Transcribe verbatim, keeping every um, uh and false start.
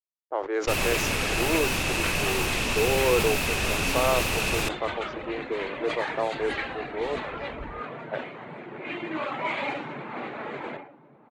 talvez até cinco minutos, por dor ou por cansaço, você não está conseguindo levantar o mesmo dos outros. É.